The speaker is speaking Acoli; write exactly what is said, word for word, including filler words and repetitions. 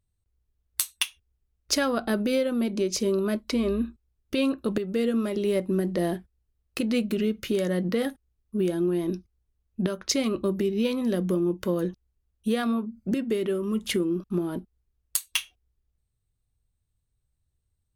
Cawa abiro me odiechieng’ matin piny obibedo maliet mada ki digri piero adek wi ang'wen, dok ceng obirieny labongo pol, yamo bibedo mucung mot.